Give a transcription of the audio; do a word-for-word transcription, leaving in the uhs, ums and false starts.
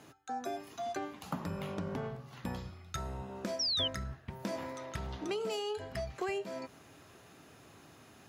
明明，呸！